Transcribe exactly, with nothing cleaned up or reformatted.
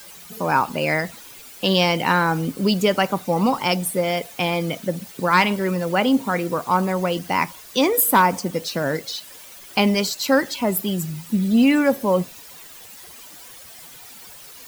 out there. And um, we did like a formal exit, and the bride and groom and the wedding party were on their way back inside to the church. And this church has these beautiful